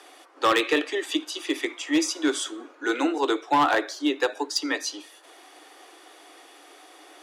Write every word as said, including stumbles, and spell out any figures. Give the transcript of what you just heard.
Dans les calculs fictifs effectués ci-dessous, le nombre de points acquis est approximatif.